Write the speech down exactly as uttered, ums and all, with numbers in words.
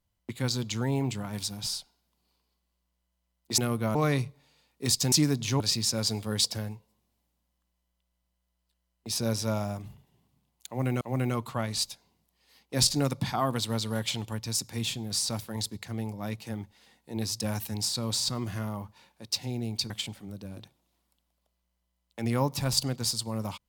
because a dream drives us. You know, God, joy is to see the joy, as he says in verse ten. He says, uh, I want to know, I want to know Christ. Yes, to know the power of his resurrection, participation in his sufferings, becoming like him in his death, and so somehow attaining to resurrection from the dead. In the Old Testament, this is one of the